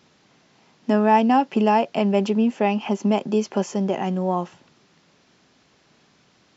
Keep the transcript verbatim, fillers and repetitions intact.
Naraina Pillai and Benjamin Frank has met this person that I know of